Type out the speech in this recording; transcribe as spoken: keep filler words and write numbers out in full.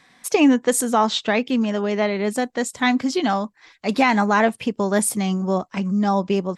that this is all striking me the way that it is at this time, because, you know, again, a lot of people listening will, I know, be able